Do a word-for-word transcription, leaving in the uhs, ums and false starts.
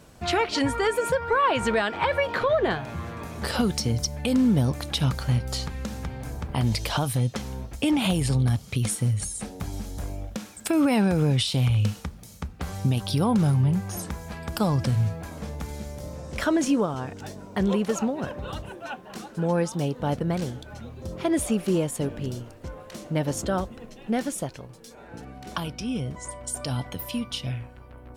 Attractions, there's a surprise around every corner. Coated in milk chocolate and covered in hazelnut pieces. Ferrero Rocher. Make your moments golden. Come as you are and leave as more. More is made by the many. Hennessy V S O P. Never stop, never settle. Ideas start the future.